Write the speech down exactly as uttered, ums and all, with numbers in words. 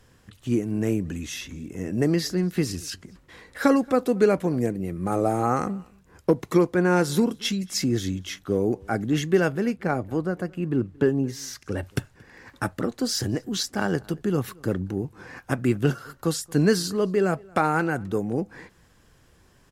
ti nejbližší, nemyslím fyzicky. Chalupa to byla poměrně malá, obklopená zurčící říčkou a když byla veliká voda, tak jí byl plný sklep. A proto se neustále topilo v krbu, aby vlhkost nezlobila pána domu,